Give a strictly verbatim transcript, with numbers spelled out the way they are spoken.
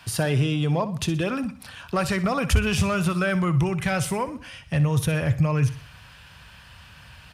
Say here your mob to Deadly. I'd like to acknowledge traditional owners of the land we broadcast from and also acknowledge